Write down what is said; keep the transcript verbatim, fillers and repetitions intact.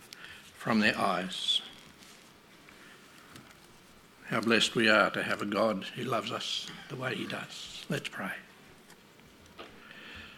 from their eyes. How blessed we are to have a God who loves us the way he does. Let's pray.